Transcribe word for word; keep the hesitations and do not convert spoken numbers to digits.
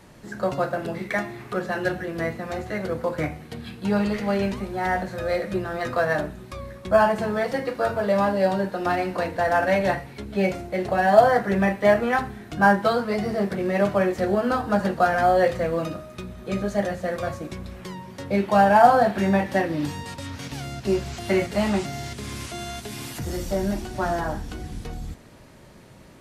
Francisco J. Mujica, cursando el primer semestre del Grupo G, y hoy les voy a enseñar a resolver binomio al cuadrado. Para resolver este tipo de problemas debemos de tomar en cuenta la regla, que es el cuadrado del primer término más dos veces el primero por el segundo más el cuadrado del segundo. Y esto se resuelve así. El cuadrado del primer término, que es tres eme, tres eme cuadrado,